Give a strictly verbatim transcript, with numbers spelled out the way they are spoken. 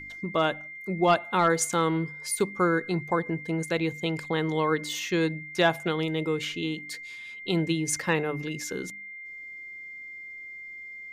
but what are some super important things that you think landlords should definitely negotiate in these kind of leases?